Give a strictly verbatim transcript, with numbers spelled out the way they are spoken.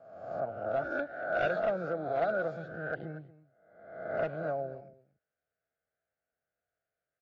A reszta on zabudowane razem z tym takim...